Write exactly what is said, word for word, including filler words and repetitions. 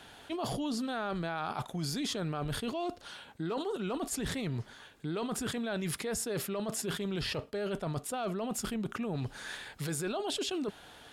שבעים אחוז מה, מה-acquisition, מהמחירות, לא, לא מצליחים. לא מצליחים להניב כסף, לא מצליחים לשפר את המצב, לא מצליחים בכלום. וזה לא משהו שמדבר...